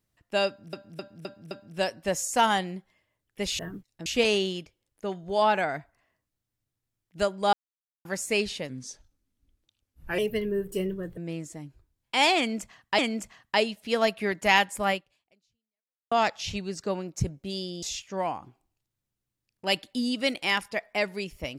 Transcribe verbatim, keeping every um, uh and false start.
the the the the the, the sun, the sh- shade, the water, the love conversations. I even moved in with amazing. And and I feel like your dad's like thought she was going to be strong. Like even after everything,